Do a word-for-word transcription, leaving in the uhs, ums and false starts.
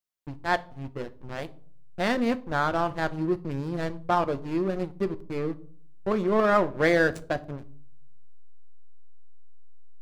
We had to be there tonight, and if not, I'll have you with me and bottle you and exhibit you, for you're a rare specimen.